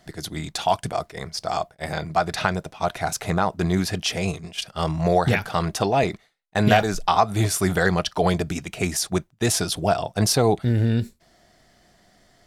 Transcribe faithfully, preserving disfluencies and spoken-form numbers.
because we talked about GameStop. And by the time that the podcast came out, the news had changed. Um, more had yeah. come to light. And yeah. that is obviously very much going to be the case with this as well. And so mm-hmm.